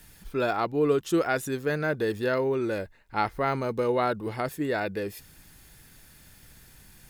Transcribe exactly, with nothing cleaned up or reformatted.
ƒle abolo tso asi vɛ na ɖeviawo le aƒea me be woaɖu hafi yeaɖe